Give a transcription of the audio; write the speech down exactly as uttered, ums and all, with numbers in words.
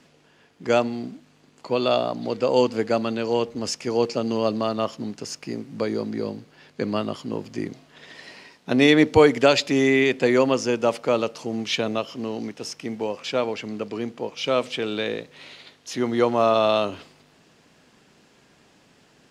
גם כל המודעות וגם הנרות מזכירות לנו על מה אנחנו מתעסקים ביום יום ומה אנחנו עובדים. אני מפה הקדשתי את היום הזה דווקא לתחום שאנחנו מתעסקים בו עכשיו, או שמדברים פה עכשיו, של ציום יום